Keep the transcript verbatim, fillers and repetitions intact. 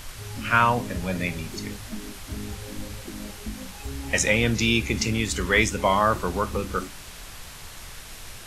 how and when they need to. As A M D continues to raise the bar for workload performance,